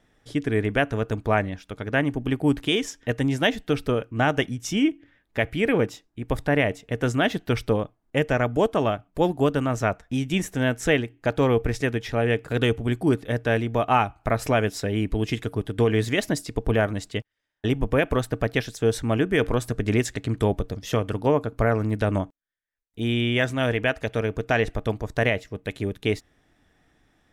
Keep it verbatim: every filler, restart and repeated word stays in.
хитрые ребята в этом плане, что когда они публикуют кейс, это не значит то, что надо идти, копировать и повторять. Это значит то, что это работало полгода назад. И единственная цель, которую преследует человек, когда ее публикует, это либо а. прославиться и получить какую-то долю известности, популярности, либо б. просто потешить свое самолюбие, просто поделиться каким-то опытом. Все, другого, как правило, не дано. И я знаю ребят, которые пытались потом повторять вот такие вот кейсы.